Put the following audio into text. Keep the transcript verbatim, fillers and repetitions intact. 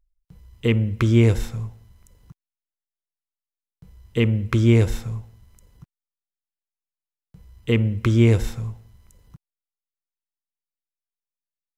Empiezo. Empiezo. Empiezo.